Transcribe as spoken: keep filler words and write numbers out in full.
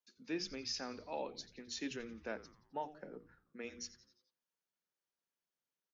This may sound odd considering that "Moko" means